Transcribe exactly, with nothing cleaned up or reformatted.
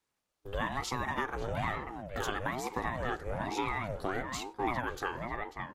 La Segona Guerra Mundial és una mà inspirada en la tecnologia en coets més avançada.